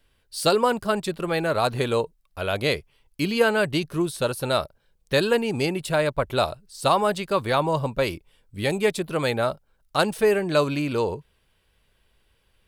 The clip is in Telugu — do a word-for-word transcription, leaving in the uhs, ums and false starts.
సల్మాన్ ఖాన్ చిత్రమైన రాధేలో, అలాగే ఇలియానా డిక్రూజ్ సరసన తెల్లని మేనిఛాయ పట్ల సామాజిక వ్యామోహంపై వ్యంగ్య చిత్రమైన అన్ఫెయిర్ అండ్ లవ్లీలో.